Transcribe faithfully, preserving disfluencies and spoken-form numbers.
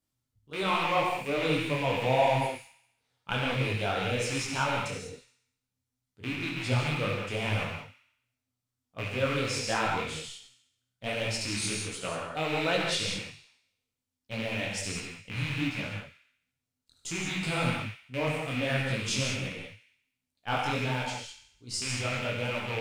Leon Ruff, really, from Evolve, I know who the guy is. He's talented. But he beat Johnny Gargano, a very established N X T superstar, a legend in N X T, and he beat him to become North American champion. After the match, we see Johnny Gargano go